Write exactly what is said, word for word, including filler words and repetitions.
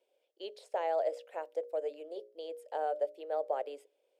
Each style is crafted for the unique needs of the female bodies